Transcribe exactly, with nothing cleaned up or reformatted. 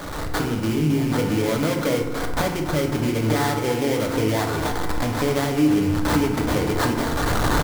Indians of the Orinoco have been claimed to be the god or lord of the water, and for that reason, he is the sacred people.